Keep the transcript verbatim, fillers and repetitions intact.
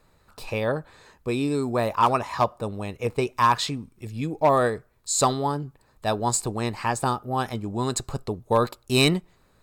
care. But either way, I want to help them win. If they actually, if you are someone that wants to win, has not won, and you're willing to put the work in